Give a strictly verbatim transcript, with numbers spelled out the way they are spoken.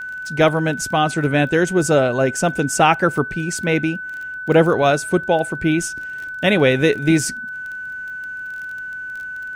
government-sponsored event. Theirs was a, like something soccer for peace, maybe. Whatever it was. Football for peace. Anyway, the, these